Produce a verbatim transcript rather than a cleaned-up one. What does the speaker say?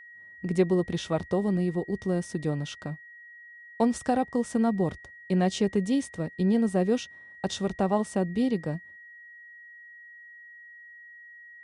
где было пришвартовано его утлое суденышко. Он вскарабкался на борт, иначе это действо и не назовешь, отшвартовался от берега